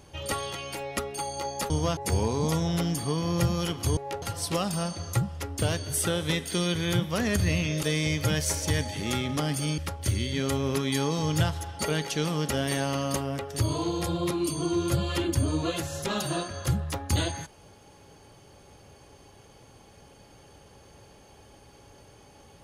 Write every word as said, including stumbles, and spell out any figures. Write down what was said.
ओम भूर्भुवः स्वः तत्सवितुर्वरेण्यं धीमहि धियो यो नः प्रचोदयात्। ओम भूर्भुवः स्वः